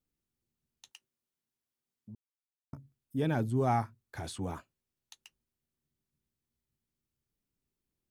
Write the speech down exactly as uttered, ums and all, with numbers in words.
yana zuwa kasuwa.